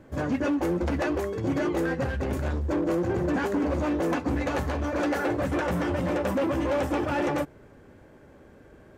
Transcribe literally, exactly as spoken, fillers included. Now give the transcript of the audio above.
Jidam, jidam, jidam, agadika. Taku mosan, aku mega kamera ya, ko sila na, ko ni o sabali.